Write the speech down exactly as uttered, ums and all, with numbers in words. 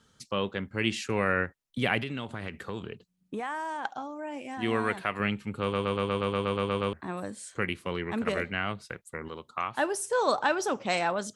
spoke, I'm pretty sure. Yeah, I didn't know if I had COVID. Yeah. Oh, right. Yeah. You were yeah. recovering from COVID. I was pretty fully recovered now, except for a little cough. I was still, I was okay. I was